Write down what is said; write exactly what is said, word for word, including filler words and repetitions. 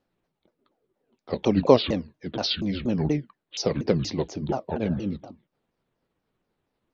Katolikozien eta sionismen hori zerbitan islotzen da horren benetan.